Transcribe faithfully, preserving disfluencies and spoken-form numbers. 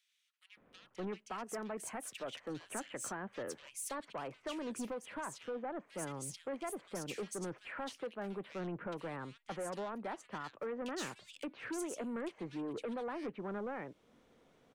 when you're bogged down by textbooks and structure classes. That's why so many people trust Rosetta Stone. Rosetta Stone is the most trusted language learning program, available on desktop or as an app. It truly immerses you in the language you want to learn.